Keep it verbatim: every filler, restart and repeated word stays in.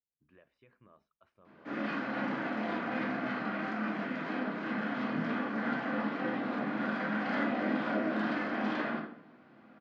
Для всех нас основное.